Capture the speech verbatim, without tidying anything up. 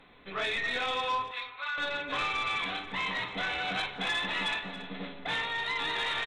Radio England.